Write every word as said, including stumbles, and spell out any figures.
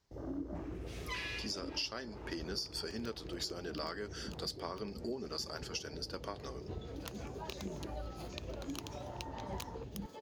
Dieser „Scheinpenis“ verhinderte durch seine Lage das Paaren ohne das Einverständnis der Partnerin.